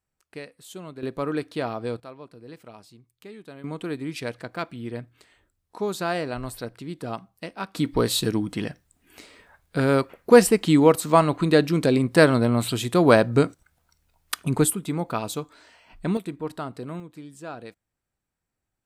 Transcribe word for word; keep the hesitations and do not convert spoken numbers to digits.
che sono delle parole chiave o talvolta delle frasi che aiutano il motore di ricerca a capire cosa è la nostra attività e a chi può essere utile. Uh, queste keywords vanno quindi aggiunte all'interno del nostro sito web. In quest'ultimo caso è molto importante non utilizzare